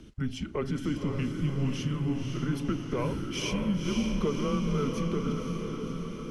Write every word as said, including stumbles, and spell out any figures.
Deci acesta este obiectivul și îl vom respecta și ne vom încadra în ținta de